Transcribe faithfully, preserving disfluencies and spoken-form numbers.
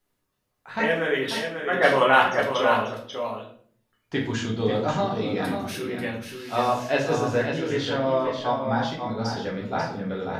Hát, Emelés, meg ebből látja csal. Típusú dolog. Aha, igen. Típusú, igen. A, ez, ez az egyik, és a, a másik, meg az, hogy amit látni belőle